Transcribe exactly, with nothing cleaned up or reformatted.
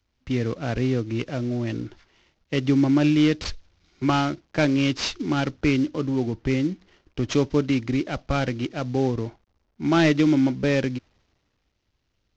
piero ariyo gi ang'wen. E juma maliet ma ka ng'ich mar piny oduogo piny to chopo digri apar gi aboro. Ma e juma maber gi